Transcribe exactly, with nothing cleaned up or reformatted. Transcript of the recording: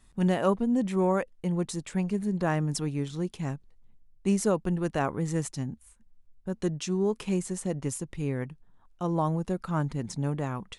When I opened the drawer in which the trinkets and diamonds were usually kept, these opened without resistance, but the jewel cases had disappeared, along with their contents, no doubt.